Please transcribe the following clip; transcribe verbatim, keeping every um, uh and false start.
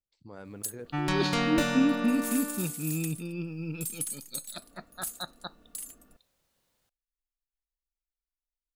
ما من غير